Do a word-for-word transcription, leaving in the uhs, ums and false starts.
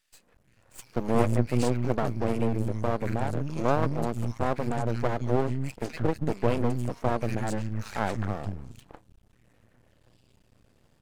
For more information about Wayne for Father Matters, log on to father matters dot org and click the Wayne for Father Matters icon.